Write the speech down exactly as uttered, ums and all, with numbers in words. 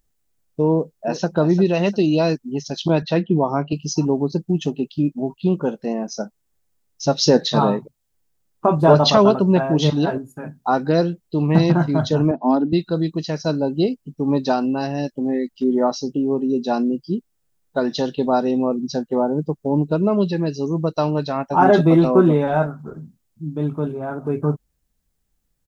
तो तो ऐसा कभी ऐसा भी रहे तो या ये सच में अच्छा है कि वहां के किसी लोगों से पूछो कि, कि वो क्यों करते हैं ऐसा, सबसे अच्छा हाँ, रहेगा। तब तो ज्यादा अच्छा पता हुआ तुमने लगता है पूछ लिया। गहराई से। अगर तुम्हें फ्यूचर में और भी कभी कुछ ऐसा लगे कि तुम्हें जानना है, तुम्हें क्यूरियोसिटी हो रही है जानने की कल्चर के बारे में और इन सब के बारे में, तो फोन करना मुझे, मैं जरूर बताऊंगा जहां तक अरे मुझे पता बिल्कुल होगा। यार, बिल्कुल यार, देखो